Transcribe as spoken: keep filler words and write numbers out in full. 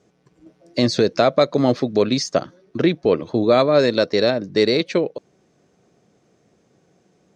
En su etapa como futbolista, Ripoll jugaba de lateral derecho o de extremo.